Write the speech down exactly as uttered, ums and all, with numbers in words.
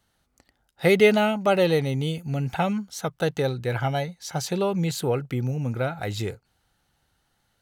हैडेनआ बादायलायनायनि मोनथाम साबटाइटेल देरहानाय सासेल' मिस वर्ल्ड बिमुं मोनग्रा आइजो।